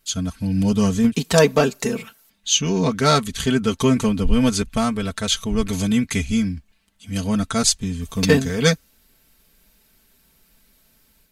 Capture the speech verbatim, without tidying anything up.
שאנחנו מאוד אוהבים. איתי בלטר. שהוא אגב התחיל את דרכו, אם כבר מדברים על זה פעם, בלהקה שקראו לה גוונים כהים, עם ירון הכספי וכל כן. מיני כאלה.